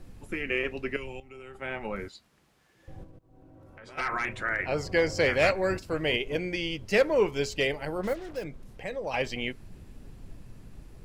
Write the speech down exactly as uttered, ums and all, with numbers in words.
and able to go home to their families. That's not right, Trey. I was going to say, that works for me. In the demo of this game, I remember them penalizing you